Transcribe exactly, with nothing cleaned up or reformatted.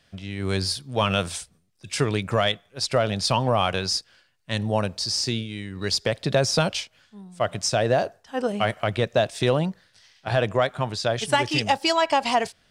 you as one of the truly great Australian songwriters and wanted to see you respected as such, mm. if I could say that. Totally. I, I get that feeling. I had a great conversation it's like with you, him. I feel like I've had a